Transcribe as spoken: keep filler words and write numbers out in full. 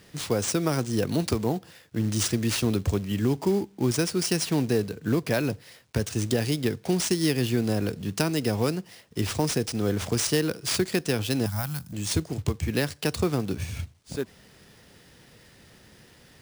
Une fois ce mardi à Montauban, une distribution de produits locaux aux associations d'aide locales. Patrice Garrigue, conseiller régional du Tarn-et-Garonne, et Francette Noël Frociel, secrétaire générale du Secours populaire quatre-vingt-deux.